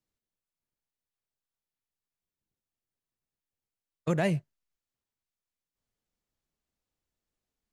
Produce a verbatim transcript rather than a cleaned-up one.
Ở đây